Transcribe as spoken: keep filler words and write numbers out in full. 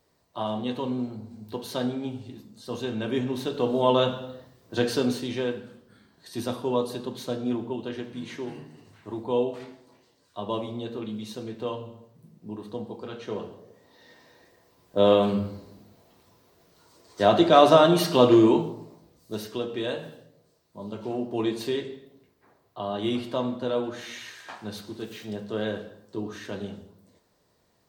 A mě to, to psaní, samozřejmě nevyhnu se tomu, ale řekl jsem si, že chci zachovat si to psaní rukou, takže píšu rukou a baví mě to, líbí se mi to, budu v tom pokračovat. Um, já ty kázání skladuju ve sklepě, mám takovou polici a je jich tam teda už neskutečně, to je to už ani